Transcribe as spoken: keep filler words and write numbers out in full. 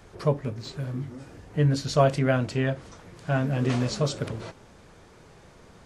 problems um, in the society around here and, and in this hospital.